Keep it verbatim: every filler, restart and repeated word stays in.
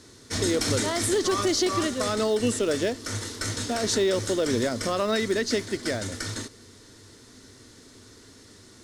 şey yapılabilir. Ben size çok teşekkür ediyorum. Tane olduğu sürece her şey yapılabilir. Yani taranayı bile çektik yani.